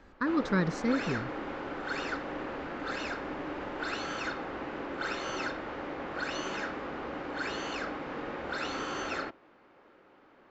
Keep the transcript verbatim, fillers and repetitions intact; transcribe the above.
I will try to save you.